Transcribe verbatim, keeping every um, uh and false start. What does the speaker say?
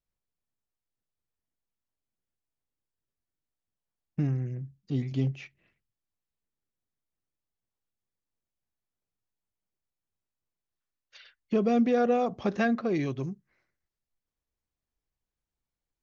Hmm, ilginç. Ya ben bir ara paten kayıyordum.